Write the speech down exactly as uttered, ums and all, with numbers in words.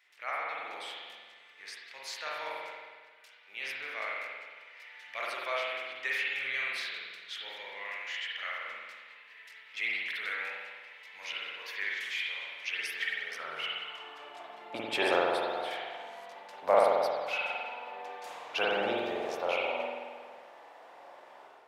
Prawo do głosu jest podstawowym, niezbywalnym, bardzo ważnym i definiującym słowo wolność prawem, dzięki któremu możemy potwierdzić to, że jesteśmy niezależni. Idźcie zagłosować. Bardzo was proszę, żeby nigdy nie zdarzyło.